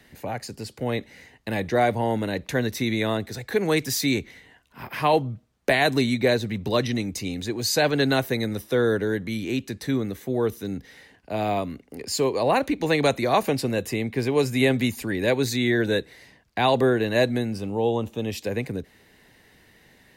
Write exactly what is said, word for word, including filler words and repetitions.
Fox at this point, and I'd drive home and I'd turn the T V on because I couldn't wait to see how badly you guys would be bludgeoning teams. It was seven to nothing in the third, or it'd be eight to two in the fourth, and um, so a lot of people think about the offense on that team because it was the M V three. That was the year that Albert and Edmonds and Roland finished, I think, in the